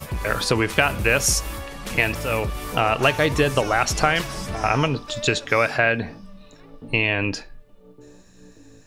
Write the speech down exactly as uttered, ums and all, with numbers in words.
there. So we've got this. And so uh, like I did the last time, uh, I'm going to just go ahead and